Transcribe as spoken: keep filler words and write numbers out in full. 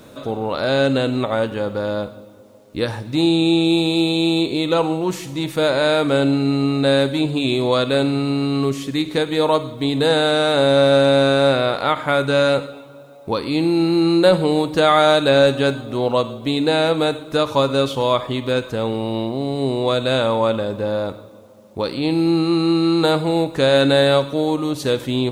قرآنا عجبا يهدي إلى الرشد فآمنا به ولن نشرك بربنا أحدا وإنه تعالى جد ربنا ما اتخذ صاحبة ولا ولدا وإنه كان يقول سفيهنا